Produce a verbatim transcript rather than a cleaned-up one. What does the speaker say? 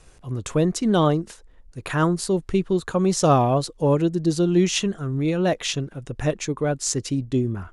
On the twenty-ninth, the Council of People's Commissars ordered the dissolution and re-election of the Petrograd City Duma.